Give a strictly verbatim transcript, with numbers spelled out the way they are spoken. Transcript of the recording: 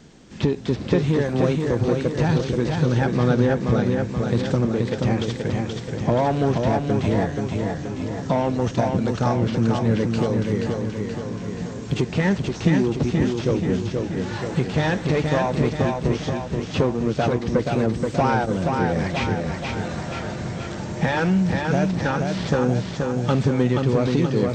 To, to sit here and wait for the catastrophe that's going to happen on that airplane, it's going to be a catastrophe. Almost happened here. Almost happened. The congressman was nearly killed here. But you can't steal people's children. You can't take off with people's children without expecting a violent reaction. And that's not so unfamiliar to us either.